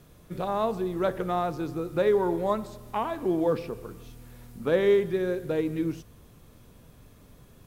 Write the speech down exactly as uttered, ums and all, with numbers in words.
Gentiles, he recognizes that they were once idol worshipers. They did, they knew